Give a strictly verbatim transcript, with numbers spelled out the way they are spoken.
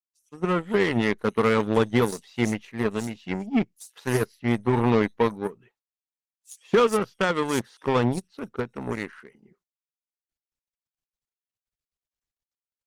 Раздражение, которое овладело всеми членами семьи вследствие дурной погоды, все заставило их склониться к этому решению.